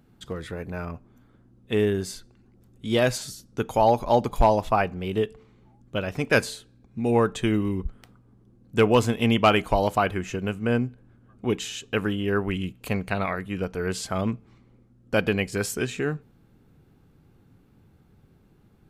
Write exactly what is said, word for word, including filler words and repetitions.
scores right now is yes, the qual all the qualified made it, but I think that's more to there wasn't anybody qualified who shouldn't have been, which every year we can kind of argue that there is some that didn't exist this year.